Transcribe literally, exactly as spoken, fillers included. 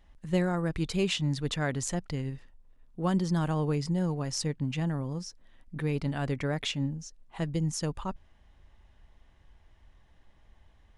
There are reputations which are deceptive. One does not always know why certain generals, great in other directions, have been so popular.